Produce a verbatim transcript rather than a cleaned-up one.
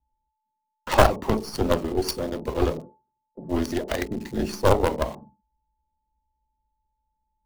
Karl putzte nervös seine Brille, obwohl sie eigentlich sauber war.